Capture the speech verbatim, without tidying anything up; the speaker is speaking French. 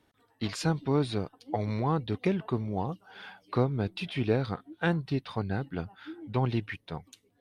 Il s'impose en moins de quelques mois comme titulaire indétrônable dans les buts.